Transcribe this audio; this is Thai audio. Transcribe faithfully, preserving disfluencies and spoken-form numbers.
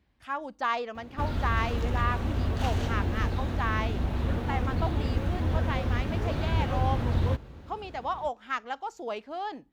เข้าใจแต่มันเข้าใจเวลาผู้หญิงอกหักอ่ะเข้าใจแต่มันต้องดีขึ้นเข้าใจไหมไม่ใช่แย่ลงเขามีแต่ว่าอกหักแล้วก็สวยขึ้น